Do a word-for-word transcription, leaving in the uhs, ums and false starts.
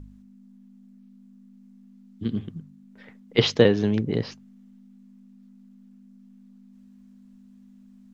قشطة يا زميلي، قشطة.